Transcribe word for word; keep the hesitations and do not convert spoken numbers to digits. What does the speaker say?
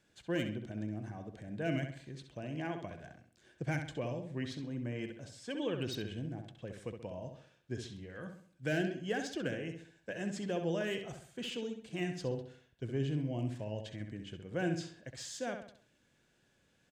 spring, depending on how the pandemic is playing out by then. The Pac twelve recently made a similar decision not to play football this year. Then yesterday, the N C double A officially canceled Division I fall championship events, except